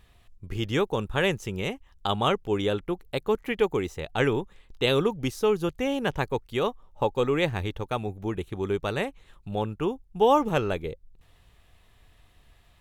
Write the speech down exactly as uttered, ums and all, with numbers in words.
Video কনফাৰেন্সিঙে আমাৰ পৰিয়ালটোক একত্ৰিত কৰিছে আৰু তেওঁলোক বিশ্বৰ য'তেই নাথাকক কিয় সকলোৰে হাঁহি থকা মুখবোৰ দেখিবলৈ পালে মনটো বৰ ভাল লাগে।